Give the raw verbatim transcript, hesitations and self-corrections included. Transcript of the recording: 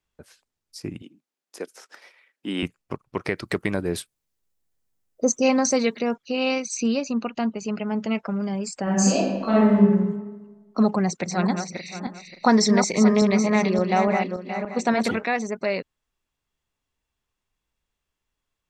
Sí, cierto. ¿Y por, por qué? ¿Tú qué opinas de eso? Es que, no sé, yo creo que sí es importante siempre mantener como una distancia con, como con las personas, cuando es un, es- en un escenario laboral, justamente Sí, porque a veces se puede